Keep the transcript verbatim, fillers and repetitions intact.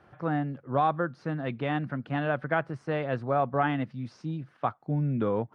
Robertson again from Canada. I forgot to say as well, Brian, if you see Facundo